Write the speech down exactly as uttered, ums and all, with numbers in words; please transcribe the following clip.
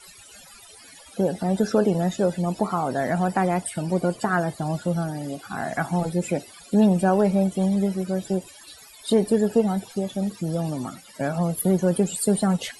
对，反正就说里面是有什么不好的，然后大家全部都炸了小红书上的女孩，然后就是因为你知道卫生巾就是说是是就是非常贴身体用的嘛，然后所以说就是就像